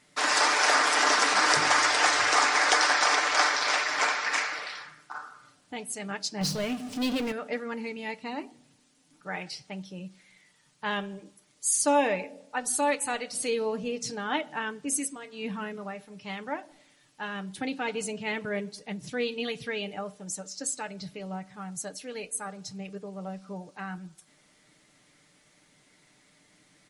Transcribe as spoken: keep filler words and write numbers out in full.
Thanks so much, Natalie. Can you hear me? Everyone hear me okay? Great, thank you. Um, so, I'm so excited to see you all here tonight. Um, this is my new home away from Canberra. Um, twenty-five years in Canberra and, and three, nearly three in Eltham, so it's just starting to feel like home. So it's really exciting to meet with all the local um,